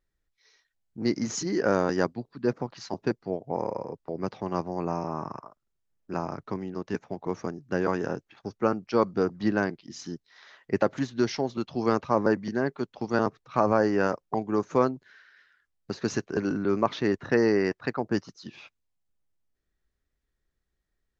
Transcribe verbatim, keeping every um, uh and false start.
Mais ici, euh, il y a beaucoup d'efforts qui sont faits pour, euh, pour mettre en avant la, la communauté francophone. D'ailleurs, il y a, tu trouves plein de jobs euh, bilingues ici. Et tu as plus de chances de trouver un travail bilingue que de trouver un travail euh, anglophone parce que c'est, le marché est très, très compétitif.